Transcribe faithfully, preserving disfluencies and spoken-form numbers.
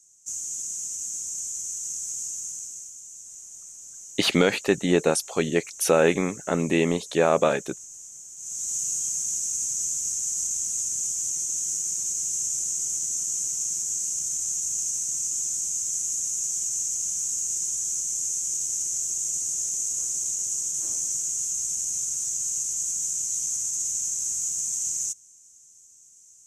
Ich möchte dir das Projekt zeigen, an dem ich gearbeitet habe.